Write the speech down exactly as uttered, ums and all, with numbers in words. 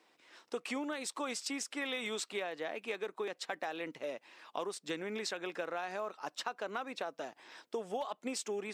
तो क्यों ना इसको इस चीज के लिए यूज किया जाए कि अगर कोई अच्छा टैलेंट है और उस जेन्युइनली स्ट्रगल कर रहा है और अच्छा करना भी चाहता है, तो वो अपनी स्टोरी